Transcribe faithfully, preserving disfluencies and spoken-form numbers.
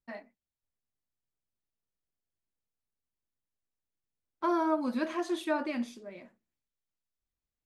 对。嗯，我觉得它是需要电池的耶。